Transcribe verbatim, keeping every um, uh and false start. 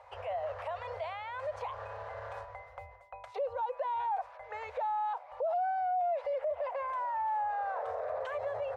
Coming down the track. She's right there! Mika! Woo! Yeah! I love you